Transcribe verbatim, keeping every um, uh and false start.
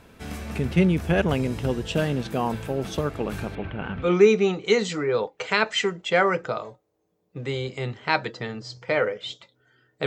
Continue pedaling until the chain has gone full circle a couple times. Believing Israel captured Jericho, the inhabitants perished.